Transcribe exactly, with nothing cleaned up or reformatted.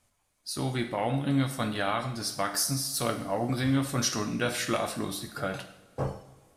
So wie Baumringe von Jahren des Wachsens zeugen Augenringe von Stunden der Schlaflosigkeit.